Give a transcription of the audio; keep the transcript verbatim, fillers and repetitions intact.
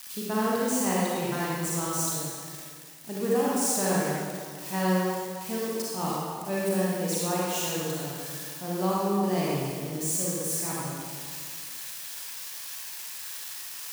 He bowed his head behind his master, and without stirring, held hilt up over his right shoulder a long blade in the silver scabbard.